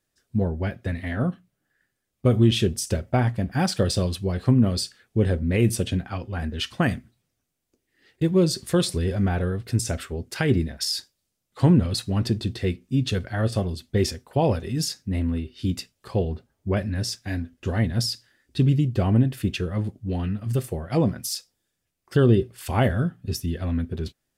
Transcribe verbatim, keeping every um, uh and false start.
more wet than air. But we should step back and ask ourselves why Komnenos would have made such an outlandish claim. It was firstly a matter of conceptual tidiness. Komnenos wanted to take each of Aristotle's basic qualities, namely heat, cold, wetness, and dryness, to be the dominant feature of one of the four elements. Clearly, fire is the element that is